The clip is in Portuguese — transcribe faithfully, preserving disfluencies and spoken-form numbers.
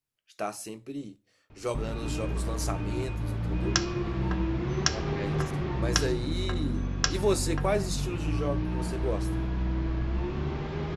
Está sempre jogando os jogos lançamentos, entendeu? Mas aí. E você, quais estilos de jogo que você gosta?